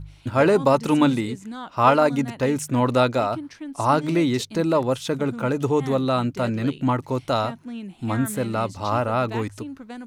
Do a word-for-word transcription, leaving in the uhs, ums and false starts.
ಹಳೆ ಬಾತ್ರೂಮಲ್ಲಿ ಹಾಳಾಗಿದ್ ಟೈಲ್ಸ್ ನೋಡ್ದಾಗ ಆಗ್ಲೇ ಎಷ್ಟೆಲ್ಲ ವರ್ಷಗಳ್ ಕಳೆದ್ಹೋದ್ವಲ ಅಂತ ನೆನ್ಪ್ ಮಾಡ್ಕೋತಾ ಮನ್ಸೆಲ್ಲ ಭಾರ ಆಗೋಯ್ತು.